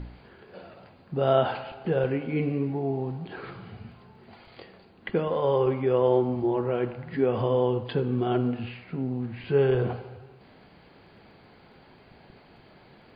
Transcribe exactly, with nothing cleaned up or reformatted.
بحث در این بود که آیا مرجحات منصوصه